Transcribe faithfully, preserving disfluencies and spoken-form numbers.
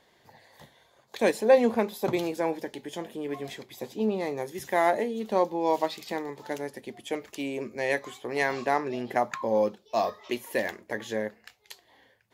Kto jest leniuchem, to sobie niech zamówi takie pieczątki, nie będzie musiał pisać imienia i nazwiska. I to było, właśnie chciałem wam pokazać takie pieczątki. Jak już wspomniałem, dam linka pod opisem. Także